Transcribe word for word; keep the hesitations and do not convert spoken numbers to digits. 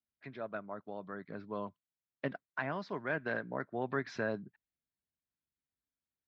job by Mark Wahlberg as well. And I also read that Mark Wahlberg said